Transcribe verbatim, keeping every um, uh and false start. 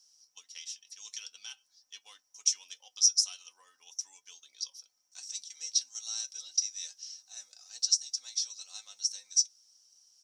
location. If you're looking at the map, it won't put you on the opposite side of the road or through a building as often. I think you mentioned reliability there. Um, I just need to make sure that I'm understanding this